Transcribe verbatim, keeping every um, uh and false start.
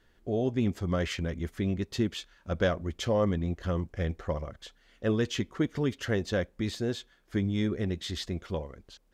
all the information at your fingertips about retirement income and products, and lets you quickly transact business for new and existing clients.